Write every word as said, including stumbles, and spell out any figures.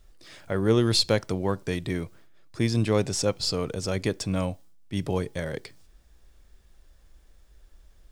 I really respect the work they do. Please enjoy this episode as I get to know B-Boy Eric.